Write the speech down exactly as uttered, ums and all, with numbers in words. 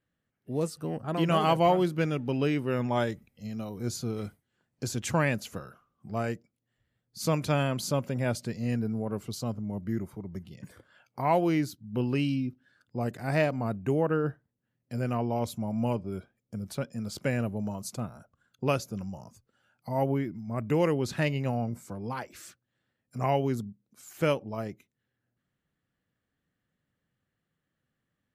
What's going? I don't. You know, know I've always been a believer in like you know it's a it's a transfer. Like sometimes something has to end in order for something more beautiful to begin. I always believe like I had my daughter, and then I lost my mother in a t- in the span of a month's time, less than a month. Always, my daughter was hanging on for life, and I always felt like